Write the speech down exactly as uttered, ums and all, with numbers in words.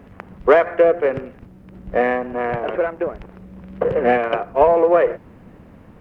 wrapped up in, and uh, that's what I'm doing. Uh, all the way.